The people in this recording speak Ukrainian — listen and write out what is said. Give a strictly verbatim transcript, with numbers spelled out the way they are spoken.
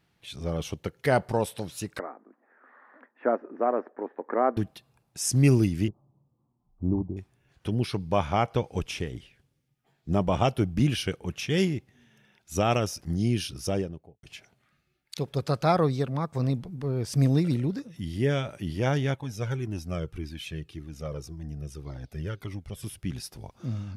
Зараз що таке просто всі крадуть. Зараз, зараз просто крадуть сміливі люди, тому що багато очей. Набагато більше очей зараз, ніж за Януковича. Тобто Татаров, Єрмак, вони сміливі люди? Я, я якось взагалі не знаю прізвища, які ви зараз мені називаєте. Я кажу про суспільство. Mm.